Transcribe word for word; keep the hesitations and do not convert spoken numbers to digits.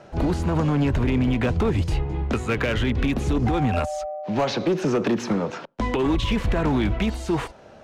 Вкусного, но нет времени готовить? Закажи пиццу Доминос. Ваша пицца за тридцать минут. Получи вторую пиццу в